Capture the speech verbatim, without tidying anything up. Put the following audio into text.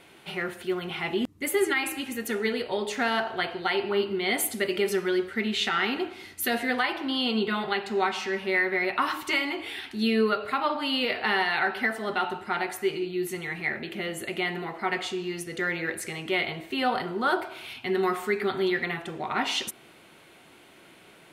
hair feeling heavy. This is nice because it's a really ultra like lightweight mist, but it gives a really pretty shine. So if you're like me and you don't like to wash your hair very often, you probably uh, are careful about the products that you use in your hair, because again, the more products you use, the dirtier it's gonna get and feel and look, and the more frequently you're gonna have to wash.